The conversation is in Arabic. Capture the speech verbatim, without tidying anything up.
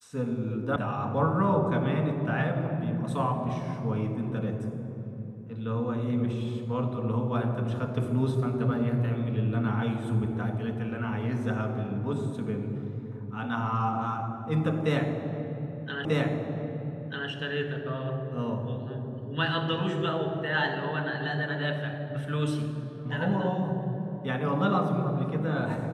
بس الدفع بره وكمان التعامل بيبقى صعب شويتين تلاتة. اللي هو ايه، مش برضو اللي هو انت مش خدت فلوس فانت بقى ايه هتعمل اللي انا عايزه بالتعديلات اللي انا عايزها بالبص بال انا ه... انت بتاعي انا بتاعي انا اشتريتك اه. اه و- وما يقدروش بقى وبتاع اللي هو انا، لا ده انا دافع بفلوسي. ما ده هو انا. اه يعني والله العظيم قبل كده